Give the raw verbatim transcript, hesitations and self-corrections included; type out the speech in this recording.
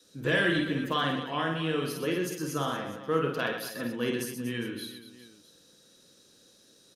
There you can find Arneo's latest design, prototypes, and latest news.